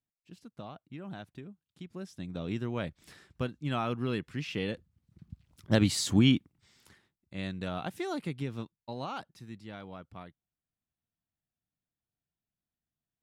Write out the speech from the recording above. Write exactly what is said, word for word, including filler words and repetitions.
Just a thought. You don't have to. Keep listening, though, either way. But, you know, I would really appreciate it. That'd be sweet. And uh, I feel like I give a, a lot to the D I Y podcast.